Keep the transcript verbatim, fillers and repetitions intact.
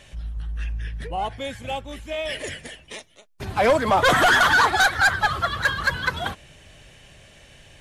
वापस रख उसे।哎呦我的妈！